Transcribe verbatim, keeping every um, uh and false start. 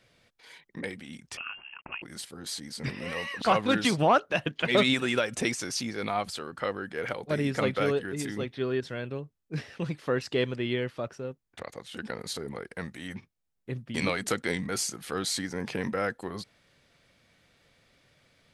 maybe his first season, you know, why would you want that, though? Maybe he like takes a season off to recover, get healthy. But he's like Juli- he's two. like Julius Randle, like first game of the year fucks up. I thought you were gonna say like Embiid. Embiid. You know, he took he missed the first season, came back was